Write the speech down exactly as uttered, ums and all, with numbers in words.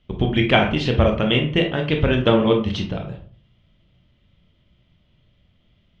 pubblicati separatamente anche per il download digitale.